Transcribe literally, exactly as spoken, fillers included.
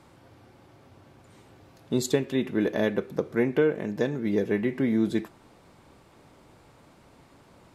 Instantly it will add up the printer, and then we are ready to use it.